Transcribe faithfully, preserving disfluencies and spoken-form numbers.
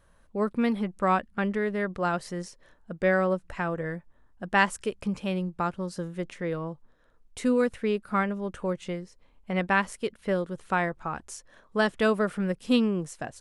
Workmen had brought under their blouses a barrel of powder, a basket containing bottles of vitriol, two or three carnival torches, and a basket filled with fire-pots, left over from the king's festival.